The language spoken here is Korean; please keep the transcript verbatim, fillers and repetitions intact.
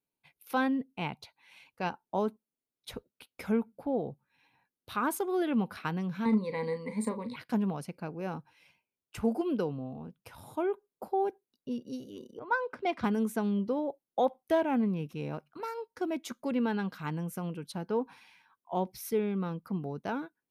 fun at. 그러니까 어 저 결코 possible를 뭐 가능한이라는 해석은 약간 좀 어색하고요. 조금도 뭐 결코 이 이 요만큼의 가능성도 없다라는 얘기예요. 요만큼의 쥐꼬리만한 가능성조차도 없을 만큼 뭐다?